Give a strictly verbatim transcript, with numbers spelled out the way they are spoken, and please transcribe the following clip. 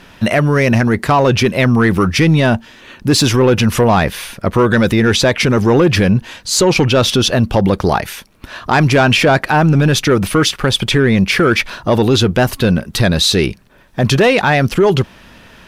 Emory and Henry College in Emory, Virginia. This is Religion for Life, a program at the intersection of religion, social justice, and public life. I'm John Shuck. I'm the minister of the First Presbyterian Church of Elizabethton, Tennessee. And today I am thrilled to